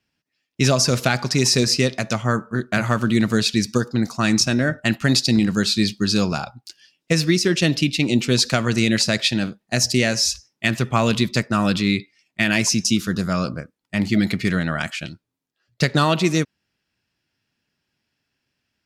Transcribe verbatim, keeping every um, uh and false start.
He's also a faculty associate at the Harvard, at Harvard University's Berkman Klein Center and Princeton University's Brazil Lab. His research and teaching interests cover the intersection of S T S, anthropology of technology, and I C T for development and human-computer interaction. Technology